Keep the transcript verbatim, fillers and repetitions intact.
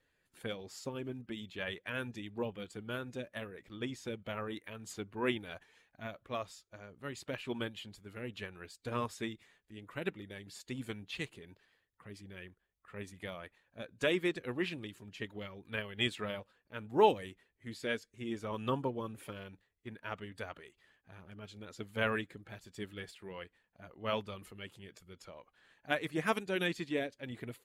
Phil, Simon, B J, Andy, Robert, Amanda, Eric, Lisa, Barry and Sabrina. Uh, plus a uh, very special mention to the very generous Darcy, the incredibly named Stephen Chicken, crazy name, crazy guy, uh, David, originally from Chigwell, now in Israel, and Roy, who says he is our number one fan in Abu Dhabi. Uh, I imagine that's a very competitive list, Roy. Uh, well done for making it to the top. Uh, if you haven't donated yet and you can afford